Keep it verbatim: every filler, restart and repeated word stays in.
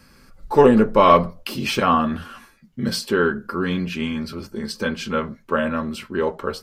According to Bob Keeshan, Mister Green Jeans was the extension of Branham's real personality.